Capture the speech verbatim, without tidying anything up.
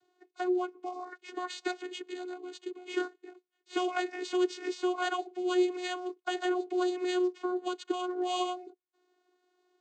I want more and our stuff and should be on that list too, sure. So I, so it's, so I don't blame him. I, I don't blame him for what's gone wrong.